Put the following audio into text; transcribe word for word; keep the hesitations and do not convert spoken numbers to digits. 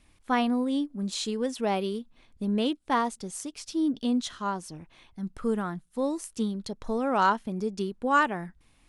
Finally, when she was ready, they made fast a sixteen inch hawser and put on full steam to pull her off into deep water.